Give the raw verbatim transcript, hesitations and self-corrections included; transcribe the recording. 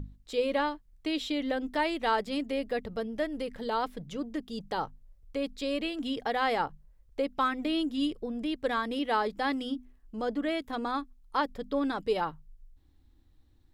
चेरा ते श्रीलंकाई राजें दे गठबंधन दे खलाफ जुद्ध कीता ते चेरें गी हराया, ते पांड्यें गी उं'दी परानी राजधानी मदुरै थमां हत्थ धोना पेआ।